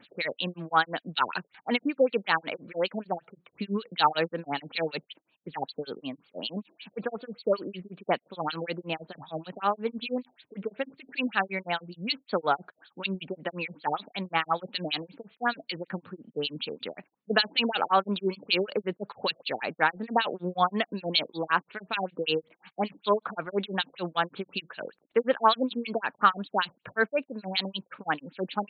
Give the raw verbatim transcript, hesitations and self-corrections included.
here in one box. And if you break it down, it really comes out to two dollars a manicure, which is absolutely insane. It's also so easy to get salon-worthy nails at home with Olive and June. The difference between how your nails used to look when you did them yourself and now with the Mani system is a complete game changer. The best thing about Olive and June, too, is it's a quick dry. It dries in about one minute, lasts for five days, and full coverage in up to one to two coats. Visit olive and june dot com slash perfect mani twenty for twenty